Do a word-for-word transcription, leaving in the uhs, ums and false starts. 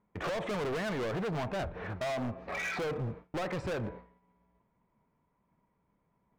twelve string with a whammy bar, who doesn't want that? Um, so, like I said,